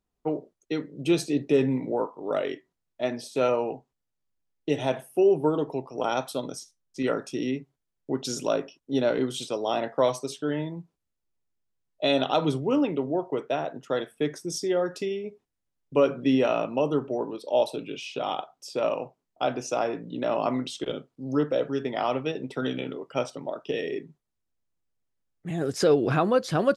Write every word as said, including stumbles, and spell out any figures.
it just, it didn't work right. And so it had full vertical collapse on the C R T, which is like, you know, it was just a line across the screen. And I was willing to work with that and try to fix the C R T, but the uh, motherboard was also just shot. So I decided, you know, I'm just going to rip everything out of it and turn it into a custom arcade. Man, so how much how much